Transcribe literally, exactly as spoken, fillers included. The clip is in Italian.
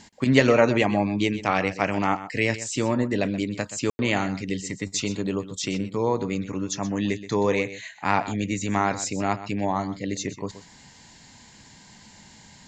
Quindi allora dobbiamo ambientare, fare una creazione dell'ambientazione anche del settecento e dell'ottocento, dove introduciamo il lettore a immedesimarsi un attimo anche alle circostanze